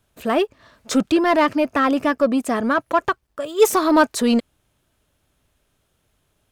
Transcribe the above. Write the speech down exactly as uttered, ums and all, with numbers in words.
लाई छुट्टीमा राख्ने तालिकाको विचारमा पटक्कै सहमत छुइनँ।